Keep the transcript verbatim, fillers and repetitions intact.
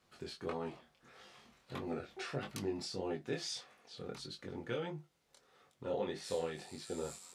this guy. And I'm going to trap him inside this. So let's just get him going. Now on his side, he's going to